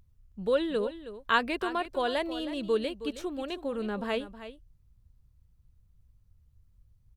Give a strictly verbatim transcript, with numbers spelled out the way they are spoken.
বলল, আগে তোমার কলা নিইনি বলে কিছু মনে কোরো না ভাই।